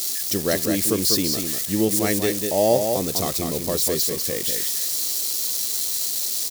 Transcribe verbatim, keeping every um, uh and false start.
directly, directly from, from SEMA. SEMA. You will you find, will find it all on the Talking Mopars Facebook page. page.